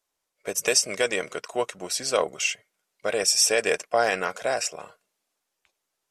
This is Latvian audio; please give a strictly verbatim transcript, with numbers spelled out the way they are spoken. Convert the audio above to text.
Pēc desmit gadiem, kad koki būs izauguši, varēsi sēdēt paēnā krēslā.